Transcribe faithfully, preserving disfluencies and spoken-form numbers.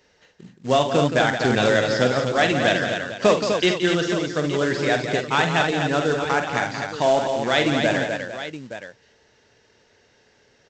Welcome, Welcome back, back to another episode of Writing Better. Better. Folks, Folks, if you're listening from the Literacy Advocate, I have another podcast called Writing Better. Writing Better.